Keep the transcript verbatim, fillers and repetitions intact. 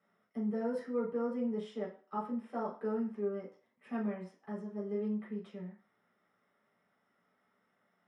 and those who were building the ship often felt going through it tremors as of a living creature.